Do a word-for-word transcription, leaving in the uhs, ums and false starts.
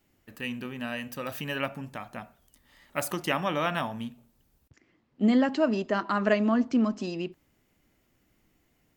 Potete indovinare entro la fine della puntata. Ascoltiamo allora Naomi. Nella tua vita avrai molti motivi